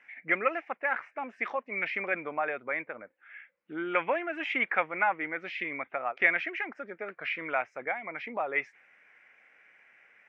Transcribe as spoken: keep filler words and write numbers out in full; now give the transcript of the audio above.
גם לא לפתח סתם שיחות עם נשים רנדומליות באינטרנט. לבוא עם איזושהי כוונה ועם איזושהי מטרה. כי אנשים שהם קצת יותר קשים להשגה הם אנשים בעלי...